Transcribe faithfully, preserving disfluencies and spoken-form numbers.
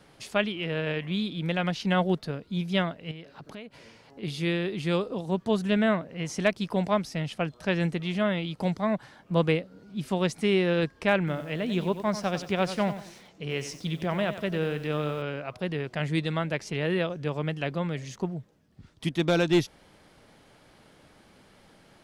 cheval, euh, lui, il met la machine en route, il vient et après, je, je repose les mains et c'est là qu'il comprend, c'est un cheval très intelligent et il comprend, bon ben, il faut rester euh, calme et là, il, il reprend, reprend sa respiration. Et ce qui lui permet après, de, de, après de, quand je lui demande d'accélérer, de remettre la gomme jusqu'au bout. Tu t'es baladé